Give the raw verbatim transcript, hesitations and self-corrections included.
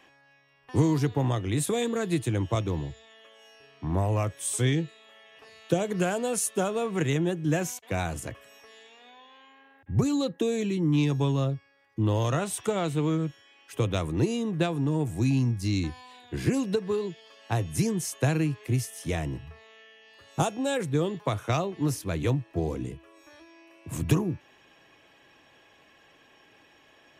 Вы уже помогли своим родителям по дому? Молодцы! Тогда настало время для сказок. Было то или не было, но рассказывают, что давным-давно в Индии жил да был один старый крестьянин. Однажды он пахал на своем поле. Вдруг